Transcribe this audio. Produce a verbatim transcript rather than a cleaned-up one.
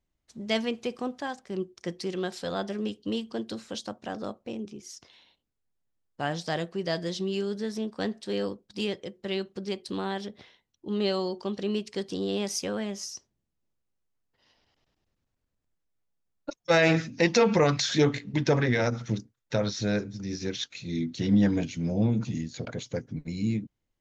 Devem ter contado que, que a tua irmã foi lá dormir comigo quando tu foste operado ao apêndice. Para ajudar a cuidar das miúdas enquanto eu podia, para eu poder tomar o meu comprimido que eu tinha em S O S. Bem, então pronto, eu, muito obrigado por estares a dizeres que, que a minha me ajudou muito e só quer estar comigo.